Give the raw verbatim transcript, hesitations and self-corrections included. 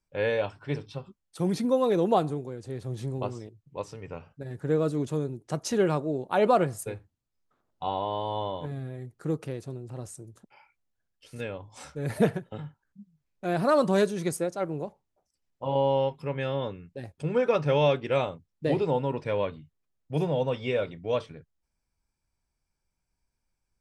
에, 아, 그게 좋죠. 정신 건강에 너무 안 좋은 거예요. 제 정신 맞, 건강에. 맞습니다. 네, 그래가지고 저는 자취를 하고 알바를 했어요. 네. 아, 네, 그렇게 저는 살았습니다. 좋네요. 네. 네, 하나만 더 해주시겠어요? 짧은 거? 어, 그러면 네. 동물과 대화하기랑 네. 모든 언어로 대화하기. 모든 언어 이해하기. 뭐 하실래요?